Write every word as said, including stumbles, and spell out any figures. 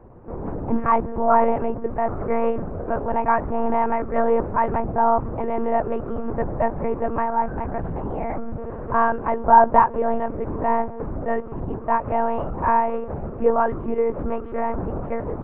In high school, I didn't make the best grades, but when I got to A and M, I really applied myself and ended up making the best grades of my life my freshman year. Um, I love that feeling of success, so to keep that going, I do a lot of tutors to make sure I'm taking care of the